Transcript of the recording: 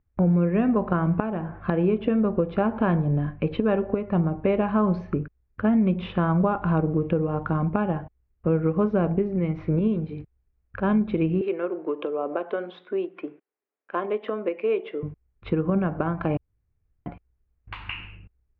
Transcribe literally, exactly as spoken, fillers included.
Omu rurembo Kampala hariyo ekyombeko kya kanyina eki barikweta Mapeera House kandi nikishangwa aha ruguuto rwa Kampala oruriho za bizinesi nyingi kandi kiri haihi n'oruguuto rwa Button Street kandi ekyombeko ekyo kiriho na banka ya